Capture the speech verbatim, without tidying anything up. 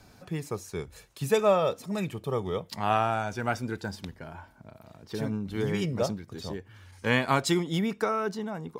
페이서스 기세가 상당히 좋더라고요. 아, 제가 말씀드렸지 않습니까? 아, 지난주에 말씀드렸듯이. 네, 아, 지금 이 위까지는 아니고